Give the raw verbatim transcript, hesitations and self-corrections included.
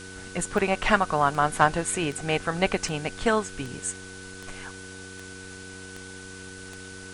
is putting a chemical on Monsanto seeds made from nicotine that kills bees.